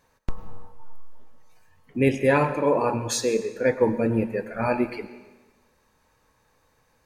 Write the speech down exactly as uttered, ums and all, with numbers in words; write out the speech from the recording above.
Nel teatro hanno sede tre compagnie teatrali che